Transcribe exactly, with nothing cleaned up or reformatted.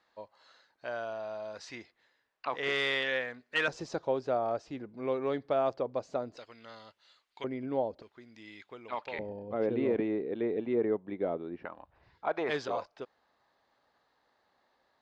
Uh, sì, okay. e, e la stessa cosa, sì, l'ho, l'ho imparato abbastanza con, con il nuoto, quindi quello un okay. po'... Vabbè, lì, eri, lì, lì eri obbligato, diciamo. Adesso, esatto.